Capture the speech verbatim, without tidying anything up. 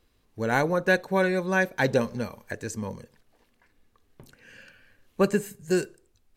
Would I want that quality of life? I don't know at this moment. But the the